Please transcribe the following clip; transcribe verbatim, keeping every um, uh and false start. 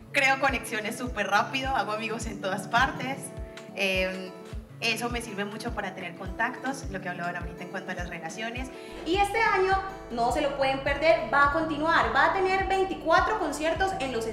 Creo conexiones súper rápido, hago amigos en todas partes. Eh, eso me sirve mucho para tener contactos, lo que hablaban ahorita en cuanto a las relaciones. Y este año, no se lo pueden perder, va a continuar, va a tener veinticuatro conciertos en los